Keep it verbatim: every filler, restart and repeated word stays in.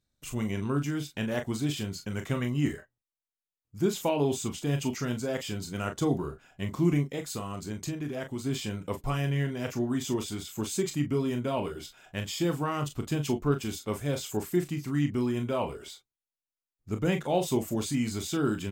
swing in mergers and acquisitions in the coming year. This follows substantial transactions in October, including Exxon's intended acquisition of Pioneer Natural Resources for sixty billion dollars and Chevron's potential purchase of Hess for fifty-three billion dollars. The bank also foresees a surge in